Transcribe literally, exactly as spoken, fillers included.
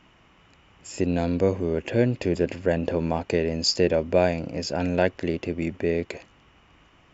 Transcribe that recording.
the number who return to the rental market instead of buying is unlikely to be big